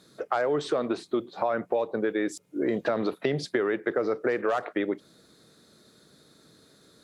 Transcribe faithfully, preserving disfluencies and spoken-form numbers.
I also understood how important it is in terms of team spirit because I played rugby, which